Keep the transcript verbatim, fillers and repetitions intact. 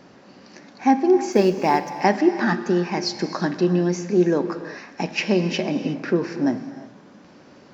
Having said that, every party has to continuously look at change and improvement.